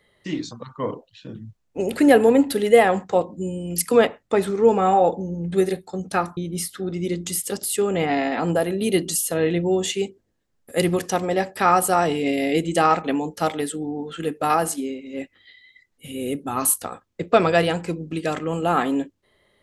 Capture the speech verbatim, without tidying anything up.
Sì, sono d'accordo, sì. Mm, Quindi al momento l'idea è un po', mh, siccome poi su Roma ho mh, due o tre contatti di studi, di registrazione, è andare lì, registrare le voci, riportarmele a casa e editarle, montarle su- sulle basi e, e basta. E poi magari anche pubblicarlo online.